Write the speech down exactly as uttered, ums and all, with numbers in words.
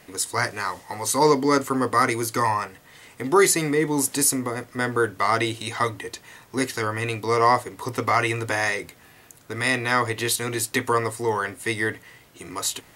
He was flat now. Almost all the blood from her body was gone. Embracing Mabel's dismembered body, he hugged it, licked the remaining blood off, and put the body in the bag. The man now had just noticed Dipper on the floor and figured he must have